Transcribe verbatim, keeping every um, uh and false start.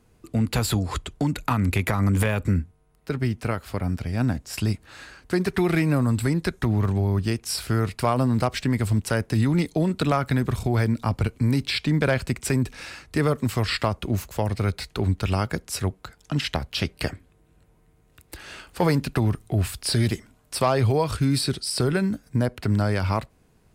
untersucht und angegangen werden. Der Beitrag von Andrea Nötzli. Die Winterthurerinnen und Winterthurer, die jetzt für die Wahlen und Abstimmungen vom zehnten Juni Unterlagen bekommen haben, aber nicht stimmberechtigt sind, die werden von der Stadt aufgefordert, die Unterlagen zurück an die Stadt zu schicken. Von Winterthur auf Zürich. Zwei Hochhäuser sollen neben dem neuen Hart